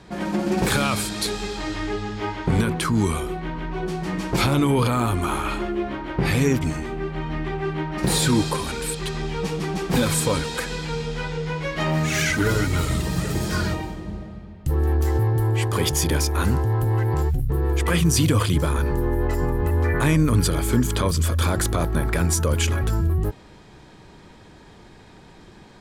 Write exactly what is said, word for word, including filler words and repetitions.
Kraft, Natur, Panorama, Helden, Zukunft, Erfolg, Schöne. Spricht sie das an? Sprechen Sie doch lieber an. Einen unserer fünftausend Vertragspartner in ganz Deutschland.